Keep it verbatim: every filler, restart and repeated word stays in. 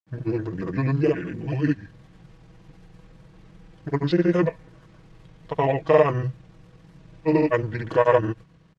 มันใหญ่เลยเว้ยมันไม่ใช่แค่แบบทะเลาะกันเอออันดีกัน